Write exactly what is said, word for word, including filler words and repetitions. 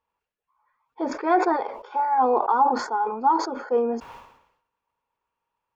His grandson Karel Abelson was also famous.